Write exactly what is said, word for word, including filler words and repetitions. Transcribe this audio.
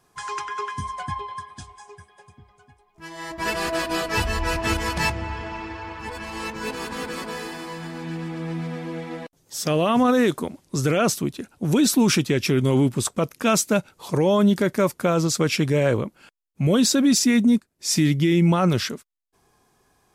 Салам алейкум! Здравствуйте! Вы слушаете очередной выпуск подкаста «Хроника Кавказа» с Вачигаевым. Мой собеседник Сергей Манышев.